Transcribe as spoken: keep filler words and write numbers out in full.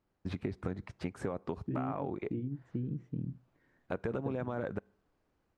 de questão de que tinha que ser o ator Sim, tal. e sim, sim, sim. Até da Mulher Maravilha.